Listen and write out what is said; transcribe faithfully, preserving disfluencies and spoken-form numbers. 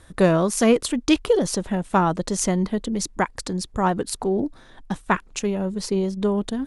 Girls say it's ridiculous of her father to send her to Miss Braxton's private school, a factory overseer's daughter.